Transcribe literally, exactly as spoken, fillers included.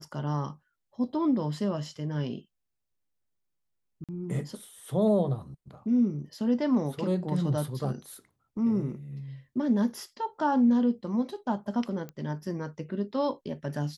からほとんどお世話してない。うん、え、そ、そうなんだ。うん、それでもそれ結構でも育育つ。つ。うへん。え。まあ夏とかになるともうちょっと暖かくなって夏になってくるとやっぱ雑